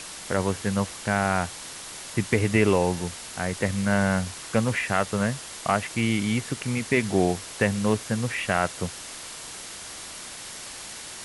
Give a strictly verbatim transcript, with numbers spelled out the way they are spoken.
Pra você não ficar se perder logo. Aí termina ficando chato, né? Acho que isso que me pegou, terminou sendo chato.